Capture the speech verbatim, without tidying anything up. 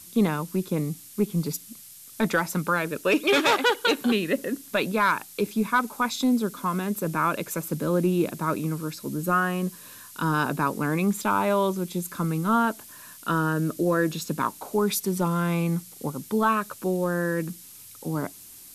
you know, we can we can just address them privately if needed. But yeah, if you have questions or comments about accessibility, about universal design, uh, about learning styles, which is coming up, um, or just about course design or Blackboard or